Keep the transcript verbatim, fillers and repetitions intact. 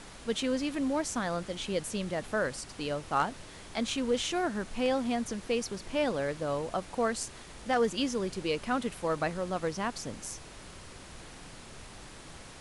But she was even more silent than she had seemed at first, Theo thought, and she was sure her pale, handsome face was paler, though, of course, that was easily to be accounted for by her lover's absence.